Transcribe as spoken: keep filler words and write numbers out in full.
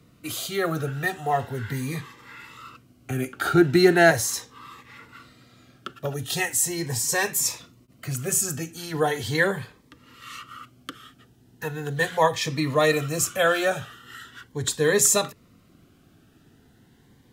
here where the mint mark would be. And it could be an S. But we can't see the cents because this is the E right here. And then the mint mark should be right in this area, which there is something.